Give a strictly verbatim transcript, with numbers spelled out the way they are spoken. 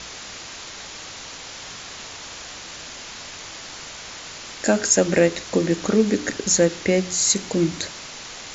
как собрать кубик рубик за пять секунд